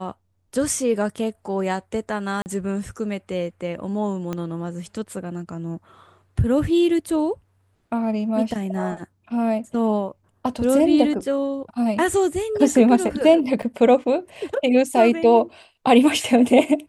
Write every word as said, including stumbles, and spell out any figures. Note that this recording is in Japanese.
女子が結構やってたな、自分含めてって思うものの、まず一つがなんかあの、プロフィール帳ありまみした。たいな、はい。そう、あと、プロフィール前略、帳、はい。あ、そう、全あすいません。略プロフ。前略プロフっていうサそう、全略。イトありましたよね。